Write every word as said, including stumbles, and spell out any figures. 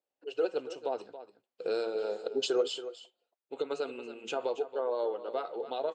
مش دلوقتي لما نشوف بعض يعني. آه وش الوش ممكن مثلا نشوفها بكره ولا بقى ما اعرفش